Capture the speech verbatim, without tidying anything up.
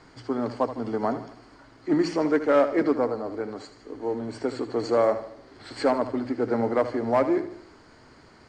Gospodin Fatmed Liman. I mislim дека е додадена вредност во Министерството за социјална политика, демографија и млади